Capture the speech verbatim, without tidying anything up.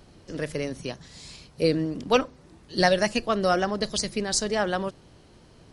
referencia. Eh, bueno, la verdad es que cuando hablamos de Josefina Soria hablamos